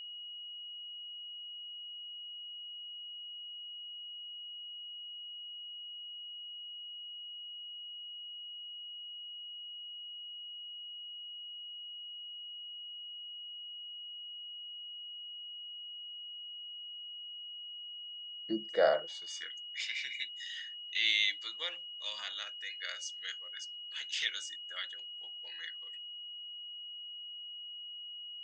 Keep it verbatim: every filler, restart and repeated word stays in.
Claro, eso es cierto. Y pues bueno, ojalá tengas mejores compañeros y te vaya un poco mejor.